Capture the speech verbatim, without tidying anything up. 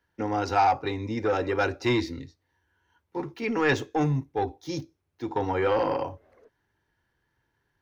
nomás ha aprendido a llevar chismes. ¿Por qué no es un poquito como yo?